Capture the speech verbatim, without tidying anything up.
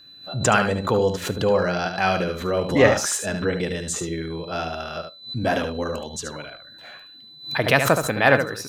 diamond gold fedora out of Roblox yes. and bring it into uh, meta worlds or whatever. I guess that's the metaverse.